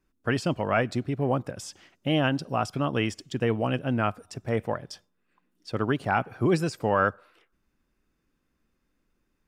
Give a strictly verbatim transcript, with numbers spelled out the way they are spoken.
Pretty simple, right? Do people want this? And last but not least, do they want it enough to pay for it? So to recap, who is this for?